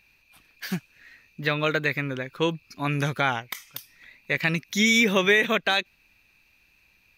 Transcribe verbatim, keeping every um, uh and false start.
জঙ্গলটা দেখেন দাদা, খুব অন্ধকার। এখানে কি হবে হঠাৎ